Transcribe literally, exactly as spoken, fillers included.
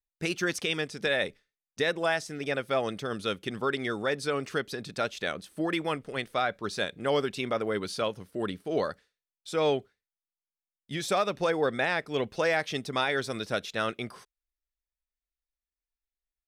Patriots came into today dead last in the N F L in terms of converting your red zone trips into touchdowns, forty-one point five percent. No other team, by the way, was south of forty-four. So you saw the play where Mack, little play action to Myers on the touchdown, incredible.